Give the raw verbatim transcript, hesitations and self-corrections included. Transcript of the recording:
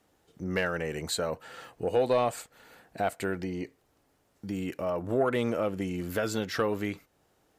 marinating. So we'll hold off after the the uh, warding of the Vezina Trophy